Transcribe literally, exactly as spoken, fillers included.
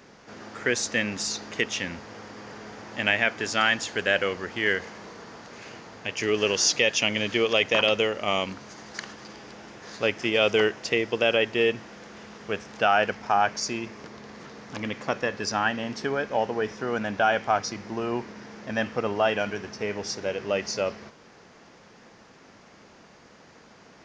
Kristen's kitchen, and I have designs for that over here. I drew a little sketch. I'm going to do it like that other um, like the other table that I did with dyed epoxy. I'm going to cut that design into it all the way through and then dye epoxy blue and then put a light under the table so that it lights up.